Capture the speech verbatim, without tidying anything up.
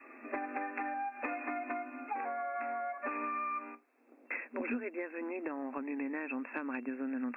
Bonjour et bienvenue dans Remue Ménage en Femme Radio Zone